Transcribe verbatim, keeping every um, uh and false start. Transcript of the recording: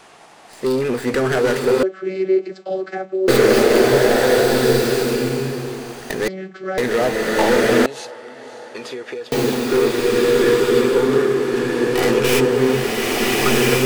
theme. If you don't have that filter created, it's all capitals. And then you drag and drop all of these into your P S P group.